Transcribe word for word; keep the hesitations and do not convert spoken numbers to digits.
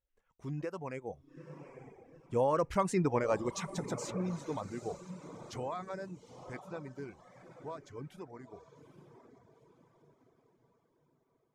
군대도 보내고 여러 프랑스인도 보내가지고 착착착 식민지도 만들고 저항하는 베트남인들과 전투도 벌이고